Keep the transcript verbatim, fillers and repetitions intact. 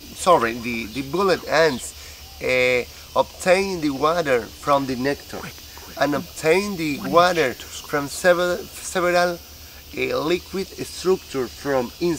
sorry, the, the bullet ants uh, obtain the water from the nectar and obtain the water from several, several uh, liquid structures from inside.